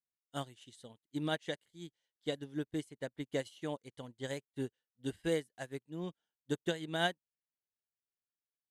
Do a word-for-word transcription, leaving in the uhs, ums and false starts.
enrichissante. Imad Chakri, qui a développé cette application, est en direct de Fès avec nous. Docteur Imad,